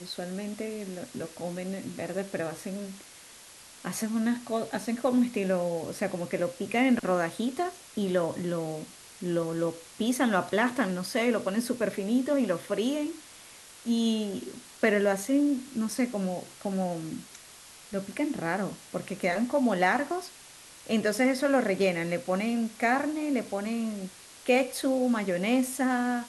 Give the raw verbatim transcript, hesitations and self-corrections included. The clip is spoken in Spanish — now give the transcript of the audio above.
Usualmente lo, lo comen verde, pero hacen, hacen unas cosas, hacen como estilo, o sea, como que lo pican en rodajitas y lo, lo, lo, lo pisan, lo aplastan, no sé, lo ponen súper finito y lo fríen. Y, pero lo hacen, no sé, como, como, lo pican raro, porque quedan como largos. Entonces eso lo rellenan, le ponen carne, le ponen ketchup, mayonesa,